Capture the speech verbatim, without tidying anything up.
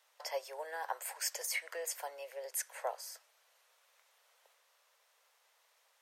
Bataillone am Fuß des Hügels von Neville's Cross.